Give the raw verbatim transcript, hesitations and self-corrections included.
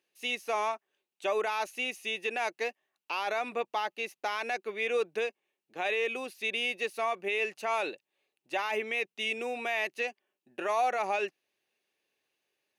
अस्सी सँ चौरासी सीजनक आरंभ पाकिस्तानक विरुद्ध घरेलू सीरीजसँ भेल छल, जाहिमे तीनू मैच ड्रॉ रहल।